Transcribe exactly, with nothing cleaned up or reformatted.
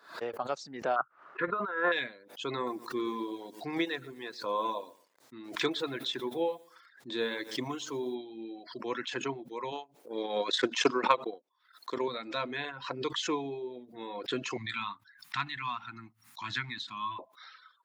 네, 반갑습니다. 최근에 저는 그 국민의힘에서 음, 경선을 치르고 이제 김문수 후보를 최종 후보로 어, 선출을 하고 그러고 난 다음에 한덕수 어, 전 총리랑 단일화하는 과정에서